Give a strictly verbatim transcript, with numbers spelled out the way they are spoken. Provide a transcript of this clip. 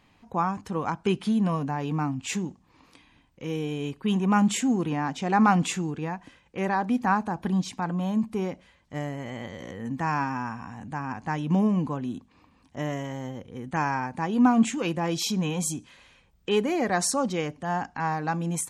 quattro a Pechino dai Manciù. E quindi Manciuria, cioè la Manciuria, era abitata principalmente eh, da, da, dai mongoli, eh, da, dai Manciù e dai cinesi, ed era soggetta